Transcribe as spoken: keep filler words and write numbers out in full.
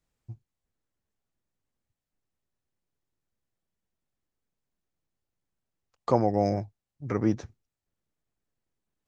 Como, como, repito.